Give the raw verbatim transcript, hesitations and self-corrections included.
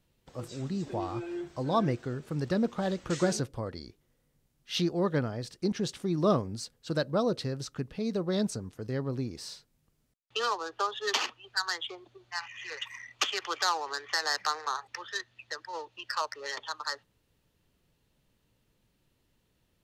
of Wu Lihua, a lawmaker from the Democratic Progressive Party. She organized interest-free loans so that relatives could pay the ransom for their release.